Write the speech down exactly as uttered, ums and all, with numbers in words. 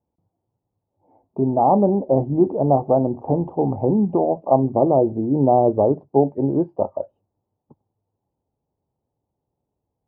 Den Namen erhielt er nach seinem Zentrum Hendorf am Wallersee nahe Salzburg in Österreich.